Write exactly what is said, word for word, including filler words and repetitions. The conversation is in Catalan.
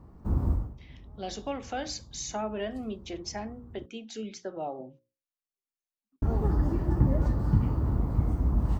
Les golfes s'obren mitjançant petits ulls de bou.